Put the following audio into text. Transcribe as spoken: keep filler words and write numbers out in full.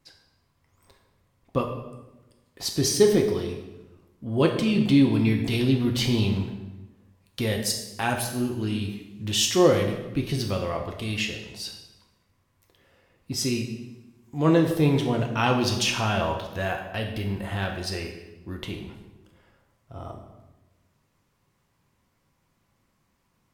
But specifically, what do you do when your daily routine gets absolutely destroyed because of other obligations? You see, one of the things when I was a child that I didn't have is a routine. Um,